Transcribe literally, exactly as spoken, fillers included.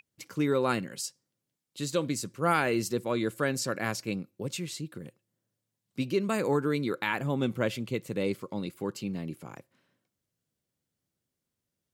clear aligners. Just don't be surprised if all your friends start asking, what's your secret? Begin by ordering your at-home impression kit today for only fourteen ninety-five dollars.